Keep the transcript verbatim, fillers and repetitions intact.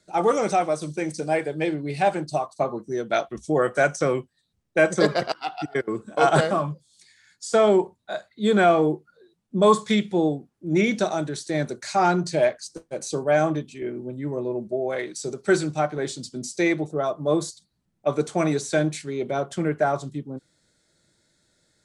We're going to talk about some things tonight that maybe we haven't talked publicly about before, if that's so, that's okay with you. Okay. Um, so, uh, you know, most people need to understand the context that surrounded you when you were a little boy. So the prison population has been stable throughout most of the twentieth century, about two hundred thousand people in